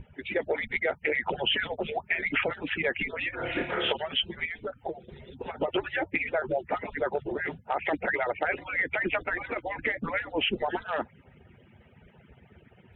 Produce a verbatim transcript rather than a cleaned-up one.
ciencia política, eh, conocido como el influencia, aquí no llega a personal su vivienda con una patrulla y la montaron y la condujeron a Santa Clara. ¿Saben dónde está en Santa Clara? Porque luego su mamá